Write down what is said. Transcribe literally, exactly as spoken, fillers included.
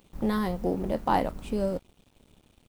หน้าอย่างกูไม่ได้ไปหรอกเชื่อ